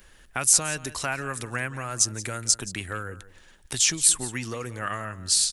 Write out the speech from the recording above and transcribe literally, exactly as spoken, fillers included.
Outside, the clatter of the ramrods and the guns could be heard. The troops were reloading their arms.